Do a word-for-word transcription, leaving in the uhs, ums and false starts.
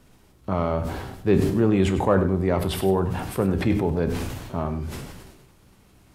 uh, that really is required to move the office forward from the people that um,